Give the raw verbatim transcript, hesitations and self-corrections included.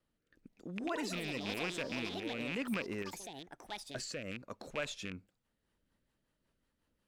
What is an enigma? What does that mean? Well, an enigma is a saying, a question, a, saying, a question